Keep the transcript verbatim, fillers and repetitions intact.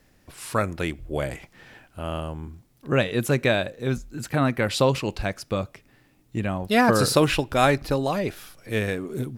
friendly way. Um, right. It's like a, it was, it's kind of like our social textbook, you know. Yeah, for, it's a social guide to life. It, it,